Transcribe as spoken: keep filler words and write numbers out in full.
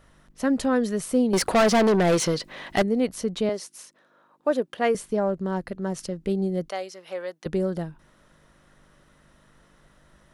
Sometimes the scene is quite animated, and then it suggests what a place the old market must have been in the days of Herod the Builder.